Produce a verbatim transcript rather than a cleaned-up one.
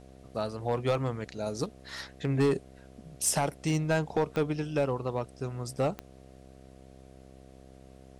lazım. Hor görmemek lazım. Şimdi sertliğinden korkabilirler orada baktığımızda.